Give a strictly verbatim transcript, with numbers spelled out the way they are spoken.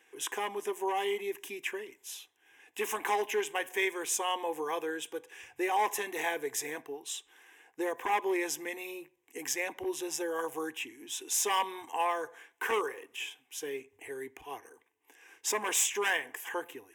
come with a variety of key traits. Different cultures might favor some over others, but they all tend to have examples. There are probably as many examples as there are virtues. Some are courage, say Harry Potter. Some are strength, Hercules.